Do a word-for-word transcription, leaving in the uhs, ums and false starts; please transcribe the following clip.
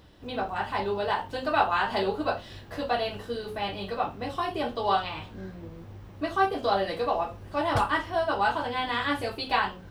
มีแบบว่าถ่ายรูปไว้แหละซึ่งก็แบบว่าถ่ายรูปคือแบบคือประเด็นคือแฟนเองก็แบบไม่ค่อยเตรียมตัวไงไม่ค่อยเตรียมตัวเลยเลยก็บอกว่าก็ถามว่าอ่ะเธอแบบว่าขอแต่งงานนะอ่ะเซลฟี่กัน